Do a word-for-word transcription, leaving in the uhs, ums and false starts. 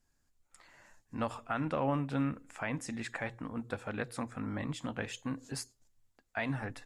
Noch andauernden Feindseligkeiten und der Verletzung von Menschenrechten ist Einhalt